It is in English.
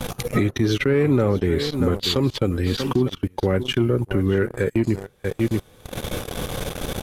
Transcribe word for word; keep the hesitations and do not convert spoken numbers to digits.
It is rare nowadays, but some Sunday schools require children to wear a uniform.